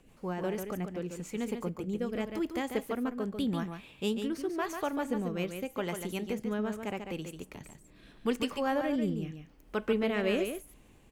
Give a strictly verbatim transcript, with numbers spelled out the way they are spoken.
jugadores con actualizaciones de contenido gratuitas de forma continua e incluso más formas de moverse con las siguientes nuevas características. Multijugador en línea. Por primera vez,